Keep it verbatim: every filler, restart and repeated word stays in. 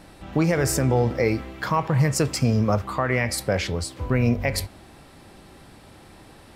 We have assembled a comprehensive team of cardiac specialists, bringing expertise